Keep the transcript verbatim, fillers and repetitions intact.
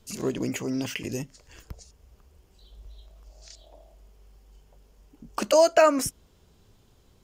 Вроде бы ничего не нашли, да? Кто там?